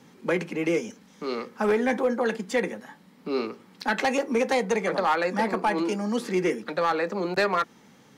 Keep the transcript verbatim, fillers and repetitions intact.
బయటికి రెడీ అయ్యింది. ఆ వెళ్ళినటువంటి వాళ్ళకి ఇచ్చాడు కదా, అట్లాగే మిగతా ఇద్దరికి మేకపాటికి శ్రీదేవి అంటే వాళ్ళైతే ముందే